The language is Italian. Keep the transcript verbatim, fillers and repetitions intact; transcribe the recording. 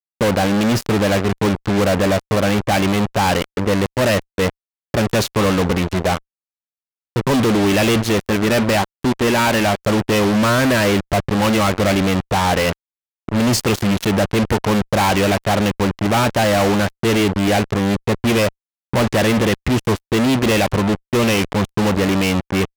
dal Ministro dell'Agricoltura, della Sovranità Alimentare e delle Foreste, Francesco Lollobrigida. Secondo lui la legge servirebbe a tutelare la salute umana e il patrimonio agroalimentare. Il Ministro si dice da tempo contrario alla carne coltivata e a una serie di altre iniziative volte a rendere più sostenibile la produzione e il consumo di alimenti,